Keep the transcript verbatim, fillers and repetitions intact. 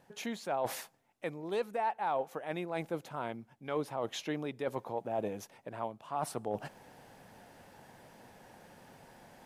true self and live that out for any length of time knows how extremely difficult that is and how impossible